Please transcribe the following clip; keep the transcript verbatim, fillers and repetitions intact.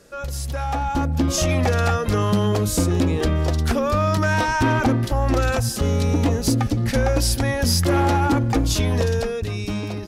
Stop, but you now know singing. Come out upon my scenes. Curse me, stop, but you know.